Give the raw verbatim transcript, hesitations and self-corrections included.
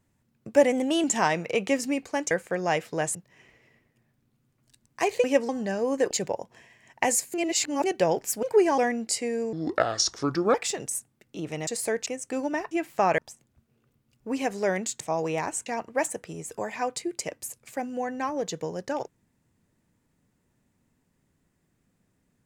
But in the meantime, it gives me plenty for life lesson. I think we have all know that we're as finishing adults, we, we all learn to ask for directions, even if to search his Google Maps of fodder. We have learned to fall we ask out recipes or how-to tips from more knowledgeable adults.